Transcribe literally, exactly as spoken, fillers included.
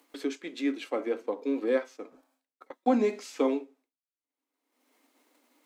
os seus pedidos, fazer a sua conversa, a conexão.